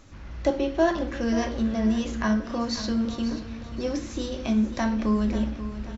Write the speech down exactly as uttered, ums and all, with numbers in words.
the people included in the list are Goh Soo Khim Liu Si and Tan Boo Liat